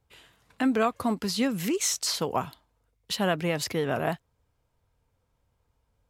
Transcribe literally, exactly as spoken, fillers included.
En bra kompis gör visst så, kära brevskrivare.